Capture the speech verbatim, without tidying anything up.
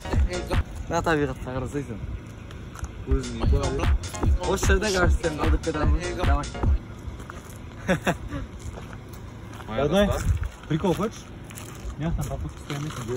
Ne tabiat çağırırsın? O şurada karşısın aldık kadar mı? Tamam. Родной, прикол хочешь? Нет, там попытка стоимости.